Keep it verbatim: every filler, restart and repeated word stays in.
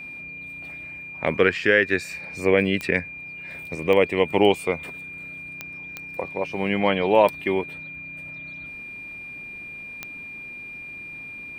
Обращайтесь, звоните, задавайте вопросы. По вашему вниманию лапки вот.